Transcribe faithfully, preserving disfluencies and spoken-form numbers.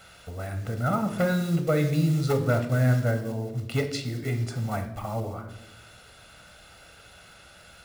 land enough, and by means of that land I will get you into my power.